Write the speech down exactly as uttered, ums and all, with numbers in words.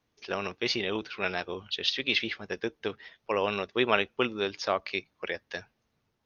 olnud vesine õudusunenägu, sest sügisvihmade tõttu pole olnud võimalik põldudelt saaki korjata.